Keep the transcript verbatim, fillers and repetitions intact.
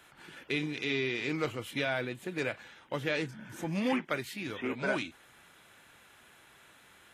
en, eh, en lo social, etcétera. O sea, es, fue muy parecido, sí, pero muy...